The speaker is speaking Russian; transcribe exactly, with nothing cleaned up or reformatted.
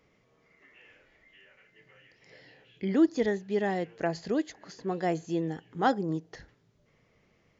люди разбирают просрочку с магазина магнит